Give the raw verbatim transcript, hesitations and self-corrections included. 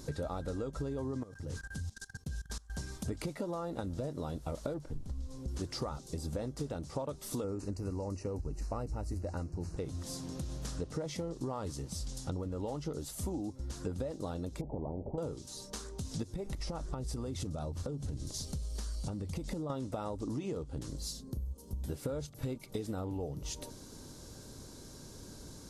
either locally or remotely. The kicker line and vent line are opened. The trap is vented and product flows into the launcher, which bypasses the ample peaks. The pressure rises, and when the launcher is full, the vent line and kicker line close. The pig trap isolation valve opens, and the kicker line valve reopens. The first pig is now launched.